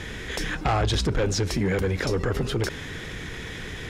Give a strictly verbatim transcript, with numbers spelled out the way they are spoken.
Uh, just depends if you have any color preference when it